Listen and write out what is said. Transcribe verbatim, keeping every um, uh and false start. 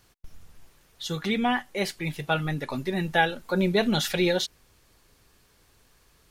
Su clima es principalmente continental, con inviernos fríos.